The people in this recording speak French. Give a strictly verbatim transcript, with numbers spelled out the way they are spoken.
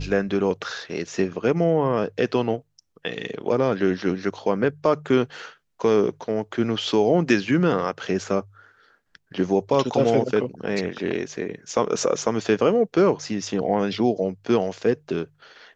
l'un de l'autre. Et c'est vraiment euh, étonnant. Et voilà, je, je, je crois même pas que, que, qu'on- que nous serons des humains après ça. Je vois pas Tout à comment fait en fait. d'accord. Ouais, j'ai- c'est, ça, ça, ça me fait vraiment peur si, si un jour on peut en fait